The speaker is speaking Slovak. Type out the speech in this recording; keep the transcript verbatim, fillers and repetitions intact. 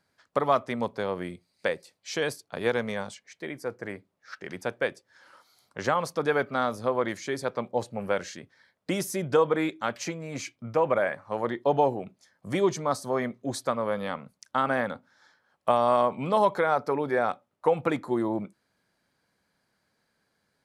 prvá Timotejovi päť šesť a Jeremiáš štyridsaťtri štyridsaťpäť. Žalm sto devätnásť hovorí v šesťdesiatom ôsmom verši: Ty si dobrý a činíš dobré, hovorí o Bohu. Vyuč ma svojim ustanoveniam. Amen. Uh, mnohokrát to ľudia komplikujú.